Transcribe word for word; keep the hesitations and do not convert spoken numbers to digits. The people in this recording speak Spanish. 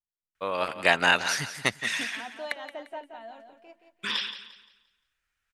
Oh, ganar. Ah, tú eras El Salvador, ¿por qué?